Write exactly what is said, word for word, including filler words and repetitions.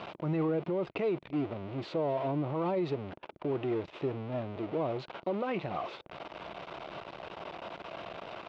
When they were at North Cape, even, he saw on the horizon, poor dear thin man that he was, a lighthouse.